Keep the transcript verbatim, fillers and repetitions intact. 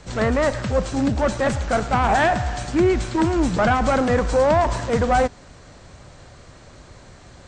पहले वो तुमको टेस्ट करता है कि तुम बराबर मेरे को एडवाइस